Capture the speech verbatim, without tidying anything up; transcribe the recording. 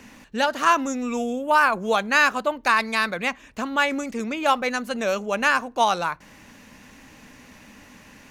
แล้วถ้ามึงรู้ว่าหัวหน้าเขาต้องการงานแบบนี้ทำไมมึงถึงไม่ยอมไปนำเสนอหัวหน้าเขาก่อนล่ะ